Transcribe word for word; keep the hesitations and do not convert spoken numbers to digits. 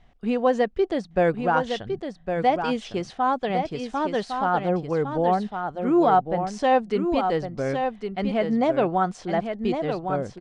He was a Petersburg he Russian. Was a Petersburg that Russian. Is, his father and his father's father were born, grew up and served in Petersburg, and had never once left Petersburg.